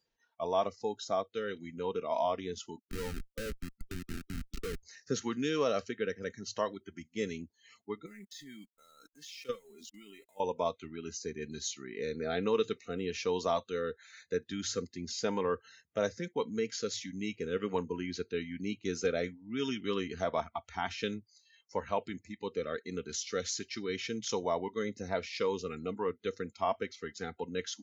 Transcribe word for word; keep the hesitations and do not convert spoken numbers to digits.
a lot of folks out there, and we know that our audience will grow every single week. So since we're new, I figured I kind of can start with the beginning. We're going to, uh, this show is really all about the real estate industry. And I know that there are plenty of shows out there that do something similar, but I think what makes us unique, and everyone believes that they're unique, is that I really, really have a, a passion for helping people that are in a distressed situation. So while we're going to have shows on a number of different topics, for example, next